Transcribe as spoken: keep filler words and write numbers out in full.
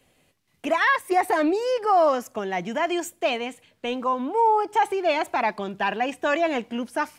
¡Gracias, amigos! Con la ayuda de ustedes, tengo muchas ideas para contar la historia en el Club Safari.